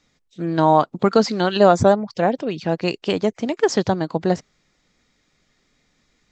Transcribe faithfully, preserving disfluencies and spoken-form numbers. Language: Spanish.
No, porque si no le vas a demostrar a tu hija que, que ella tiene que ser también complaciente.